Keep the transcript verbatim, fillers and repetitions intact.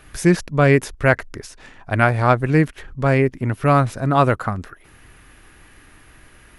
obsessed by its practice, and I have lived by it in France and other countries.